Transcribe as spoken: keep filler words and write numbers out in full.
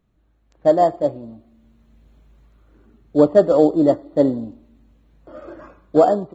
فلا تهنوا وتدعوا إلى السلم وأنتم